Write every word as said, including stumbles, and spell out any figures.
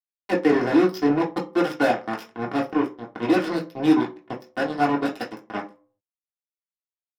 Эта резолюция не подтверждает нашу долгосрочную приверженность миру и процветанию народа этой страны.